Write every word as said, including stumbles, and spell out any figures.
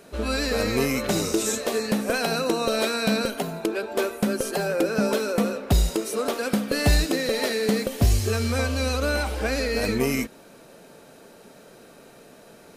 شفت الهوى لتنفسها صرت افتنك لما نرحب